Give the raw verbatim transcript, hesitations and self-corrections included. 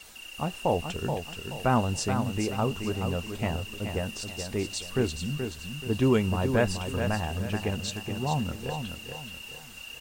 I faltered, balancing the outwitting of Kemp against State's prison, the doing my best for Madge against the wrong of it.